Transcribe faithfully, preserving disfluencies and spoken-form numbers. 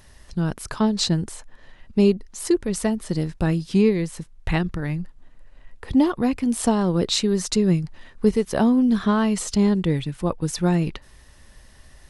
Not's conscience, made supersensitive by years of pampering, could not reconcile what she was doing with its own high standard of what was right.